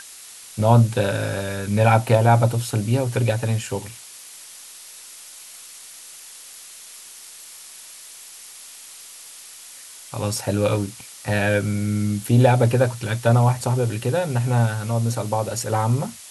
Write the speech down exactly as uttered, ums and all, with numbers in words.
نقعد آه، نلعب كده لعبة تفصل بيها وترجع تاني الشغل. خلاص، حلو قوي. آم، في لعبة كده كنت لعبتها أنا وواحد صاحبي قبل كده، إن إحنا هنقعد نسأل بعض أسئلة عامة.